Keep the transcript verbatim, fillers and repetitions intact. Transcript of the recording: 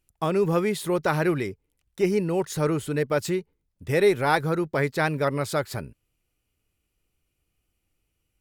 अनुभवी श्रोताहरूले केही नोट्सहरू सुनेपछि धेरै रागहरू पहिचान गर्न सक्छन्।